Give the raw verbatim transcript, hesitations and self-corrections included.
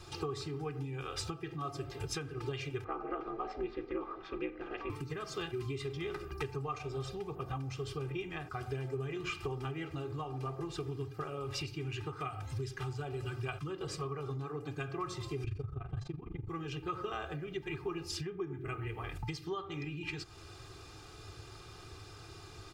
что сегодня сто пятнадцать центров защиты прав граждан в восьмидесяти трёх субъектах Российской Федерации. десять лет – это ваша заслуга, потому что в свое время, когда я говорил, что, наверное, главные вопросы будут в системе ЖКХ, вы сказали тогда, но это своеобразный народный контроль системы ЖКХ. А сегодня, кроме ЖКХ, люди приходят с любыми проблемами. Бесплатный юридический